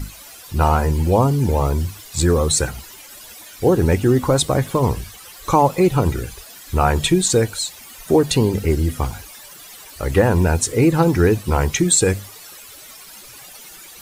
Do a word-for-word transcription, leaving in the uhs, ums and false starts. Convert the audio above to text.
nine one one zero seven. Or to make your request by phone, call eight hundred, nine two six, one four eight five. Again, that's eight hundred, nine two six,